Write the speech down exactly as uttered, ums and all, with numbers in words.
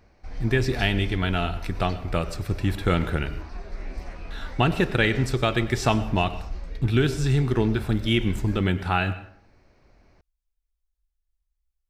in der Sie einige meiner Gedanken dazu vertieft hören können. Manche traden sogar den Gesamtmarkt und lösen sich im Grunde von jedem fundamentalen